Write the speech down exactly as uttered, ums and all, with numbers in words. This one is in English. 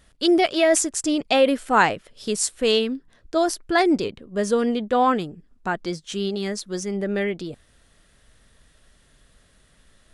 In the year sixteen eighty-five, his fame, though splendid, was only dawning, but his genius was in the meridian.